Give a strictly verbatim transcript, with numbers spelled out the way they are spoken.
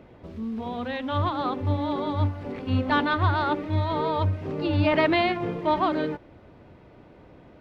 Morenazo, gitanazo, quiéreme por